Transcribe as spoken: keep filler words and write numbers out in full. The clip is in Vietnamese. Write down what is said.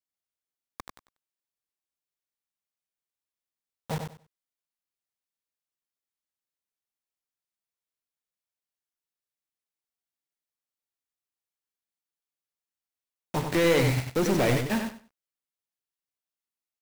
Ok, tối thứ bảy nhé.